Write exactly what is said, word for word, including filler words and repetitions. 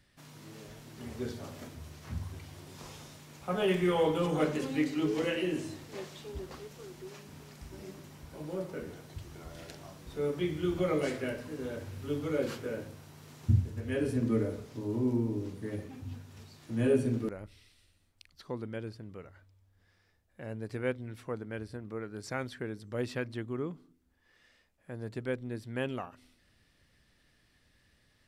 This time. How many of you all know what this big blue bullet is? Oh, most of you. So a big blue Buddha like that, uh, blue Buddha is the, is the medicine Buddha. Ooh, okay. The medicine Buddha. It's called the medicine Buddha. And the Tibetan for the medicine Buddha, the Sanskrit is Vaishadjaguru, and the Tibetan is Menla.